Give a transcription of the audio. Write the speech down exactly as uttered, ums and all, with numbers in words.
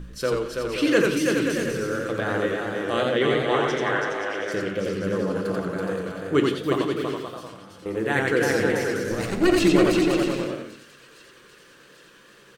So, so she doesn't, she doesn't censor about it. Uh, I only watch it and doesn't ever want to talk about it. Which, which, which, which, I mean, an actress, when she wants, she wants.